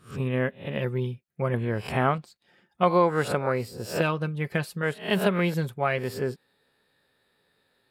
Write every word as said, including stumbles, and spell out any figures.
cleaner in every one of your accounts. I'll go over some ways to sell them to your customers and some reasons why this is